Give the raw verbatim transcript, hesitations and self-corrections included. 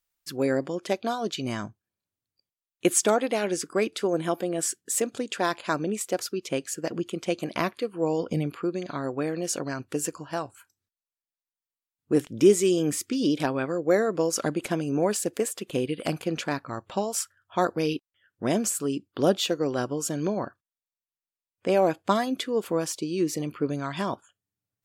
wearable technology now. It started out as a great tool in helping us simply track how many steps we take so that we can take an active role in improving our awareness around physical health. With dizzying speed, however, wearables are becoming more sophisticated and can track our pulse, heart rate, R E M sleep, blood sugar levels, and more. They are a fine tool for us to use in improving our health.